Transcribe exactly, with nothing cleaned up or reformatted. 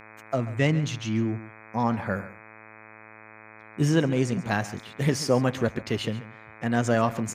avenged you on her. This is an amazing passage. There's so much repetition, and as I often